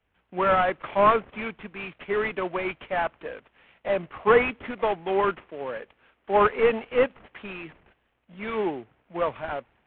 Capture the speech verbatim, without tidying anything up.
where I've caused you to be carried away captive, and pray to the Lord for it, for in its peace you will have